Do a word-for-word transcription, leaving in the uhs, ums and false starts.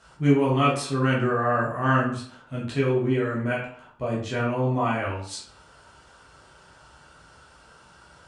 We will not surrender our arms until we are met by General Miles.